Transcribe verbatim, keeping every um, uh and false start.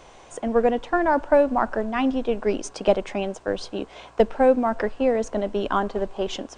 And we're going to turn our probe marker ninety degrees to get a transverse view. The probe marker here is going to be onto the patient's